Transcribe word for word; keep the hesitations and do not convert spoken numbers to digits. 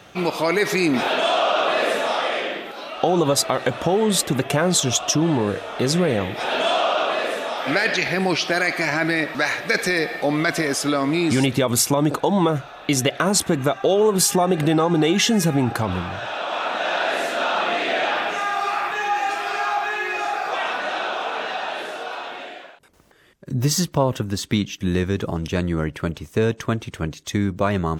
All of us are opposed to the cancer's tumor, Israel. Unity of Islamic Ummah is the aspect that all of Islamic denominations have in common. This is part of the speech delivered on January twenty-third, twenty twenty-two by Imam